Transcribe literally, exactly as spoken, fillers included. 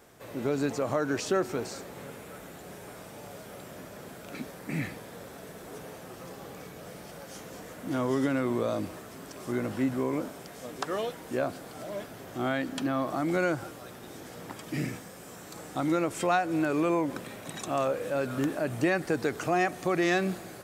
because it's a harder surface. Now we're going to um, we're going to bead roll it. Uh, bead roll it? Yeah. All right. All right. Now I'm going to I'm going to flatten a little uh, a, a dent that the clamp put in.